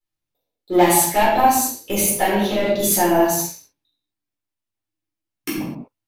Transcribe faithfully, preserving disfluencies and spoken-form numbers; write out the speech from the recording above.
Las capas están jerarquizadas.